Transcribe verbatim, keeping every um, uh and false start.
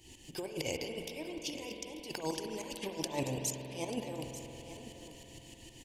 Graded and guaranteed identical to natural diamonds, and they're